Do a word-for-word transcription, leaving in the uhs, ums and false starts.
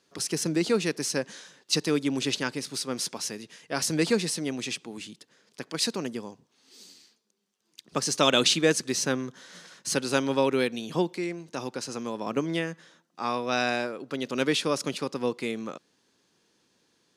Prostě jsem věděl, že ty, se, že ty lidi můžeš nějakým způsobem spasit. Já jsem věděl, že si mě můžeš použít. Tak proč se to nedělo? Pak se stala další věc, kdy jsem se zamiloval do jedné holky, ta holka se zamilovala do mě, ale úplně to nevyšlo a skončilo to velkým